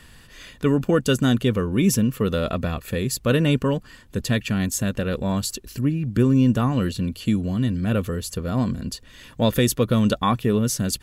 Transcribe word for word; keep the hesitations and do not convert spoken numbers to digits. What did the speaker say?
The report does not give a reason for the about-face, but in April, the tech giant said that it lost three billion dollars in Q one in metaverse development. While Facebook-owned Oculus has